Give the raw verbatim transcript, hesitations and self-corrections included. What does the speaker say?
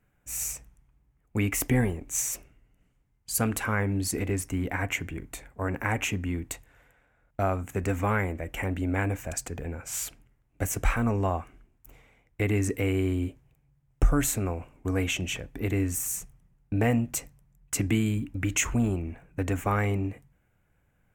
we experience. Sometimes it is the attribute or an attribute of the divine that can be manifested in us. But subhanAllah, it is a personal relationship. It is meant to be between the divine